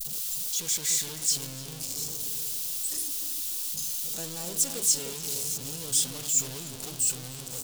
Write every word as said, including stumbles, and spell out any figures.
就是时节。本来这个节你有什么着与不着，